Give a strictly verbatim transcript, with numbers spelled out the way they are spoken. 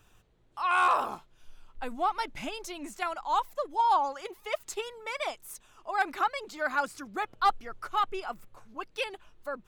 Ah! I want my paintings down off the wall in fifteen minutes, or I'm coming to your house to rip up your copy of Quicken for